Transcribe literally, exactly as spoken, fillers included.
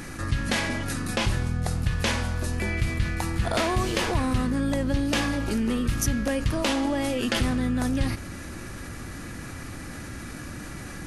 Oh, you wanna live a life, you need to break away, counting on your